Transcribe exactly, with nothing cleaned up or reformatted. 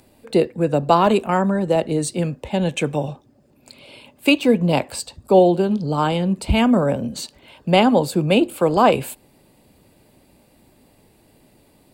it with a body armor that is impenetrable. Featured next, golden lion tamarins, mammals who mate for life.